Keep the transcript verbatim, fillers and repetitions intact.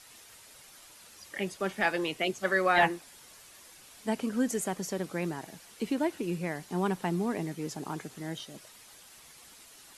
Thanks so much for having me. Thanks, everyone. Yeah. That concludes this episode of Gray Matter. If you like what you hear and want to find more interviews on entrepreneurship,